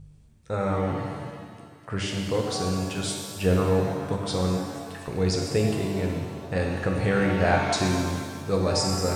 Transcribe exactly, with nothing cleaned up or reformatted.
um, Christian books and just general books on different ways of thinking, and, and comparing that to the lessons that